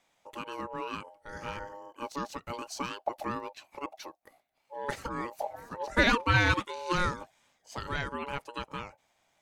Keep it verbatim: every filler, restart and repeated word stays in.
Kan det være muligt? Jeg tager til Alexei Petrovich Khrapchuk. Hey man, yeah! So we're gonna have to get there.